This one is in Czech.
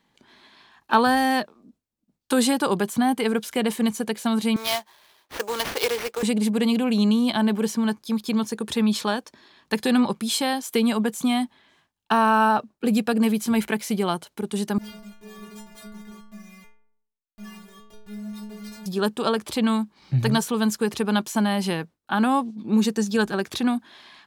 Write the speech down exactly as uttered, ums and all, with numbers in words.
Ale to, že je to obecné, ty evropské definice, tak samozřejmě sebou nese i riziko, že když bude někdo líný a nebude se mu nad tím chtít moc jako přemýšlet, tak to jenom opíše stejně obecně a lidi pak neví, co mají v praxi dělat, protože tam sdílet tu elektřinu, mm-hmm. tak na Slovensku je třeba napsané, že ano, můžete sdílet elektřinu,